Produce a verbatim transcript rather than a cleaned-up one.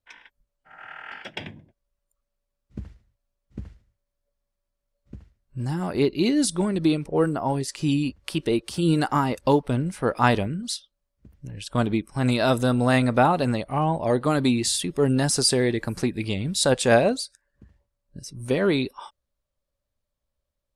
Now, it is going to be important to always key, keep a keen eye open for items. There's going to be plenty of them laying about, and they all are going to be super necessary to complete the game, such as this very